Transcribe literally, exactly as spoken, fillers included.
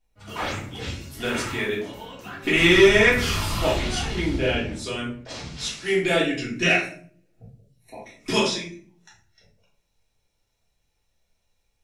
Let's get it. Bitch! Fucking screamed at you, son. Screamed at you to death. Fucking pussy.